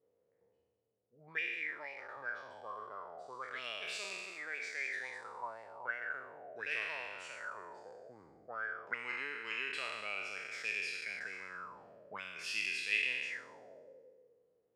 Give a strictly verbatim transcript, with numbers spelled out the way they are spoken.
If someone from United States wants to, they call it shampoo. When what you're, what you're talking about is like a fetus or country when the seed is vacant.